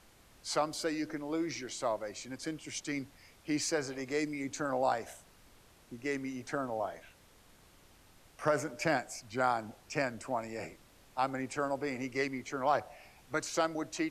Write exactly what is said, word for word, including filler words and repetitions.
Some say you can lose your salvation. It's interesting. He says that he gave me eternal life. He gave me eternal life. Present tense, John ten twenty-eight. I'm an eternal being. He gave me eternal life. But some would teach